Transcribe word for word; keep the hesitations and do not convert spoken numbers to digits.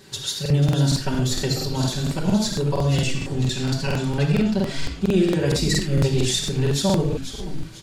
Распространена иностранным средством массовой информации, выполняющим функцию иностранного агента или российским юридическим лицом.